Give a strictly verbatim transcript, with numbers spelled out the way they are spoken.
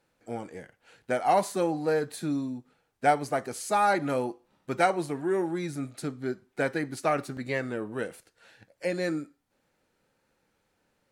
on air. That also led to, that was like a side note, but that was the real reason to be, that they started to begin their rift. And then